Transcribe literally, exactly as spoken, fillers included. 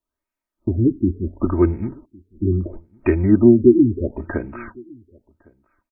Kognitisches Begründen und der Nebel der Inkompetenz.